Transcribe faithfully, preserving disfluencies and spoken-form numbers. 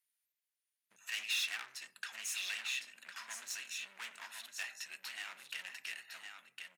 They shouted consolation and promises and went off back to the town again to get it down again.